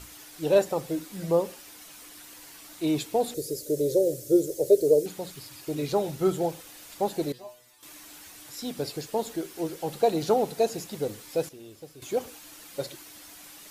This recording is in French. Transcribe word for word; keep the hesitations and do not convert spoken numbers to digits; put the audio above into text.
il reste un peu humain. Et je pense que c'est ce que les gens ont besoin. En fait, aujourd'hui, je pense que c'est ce que les gens ont besoin. Je pense que les gens... Si, parce que je pense que... En tout cas, les gens, en tout cas, c'est ce qu'ils veulent. Ça, c'est ça, c'est sûr. Parce que